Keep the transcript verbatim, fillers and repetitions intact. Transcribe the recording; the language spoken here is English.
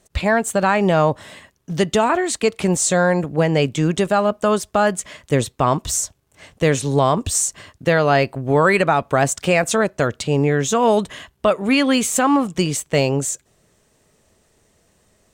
parents that I know, the daughters get concerned when they do develop those buds. There's bumps. There's lumps. They're like worried about breast cancer at thirteen years old. But really, some of these things